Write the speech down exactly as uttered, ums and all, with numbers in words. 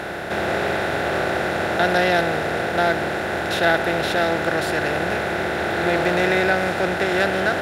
Ano yan, nag shopping siya o grocery. Hindi, may binili lang konti yan, ina.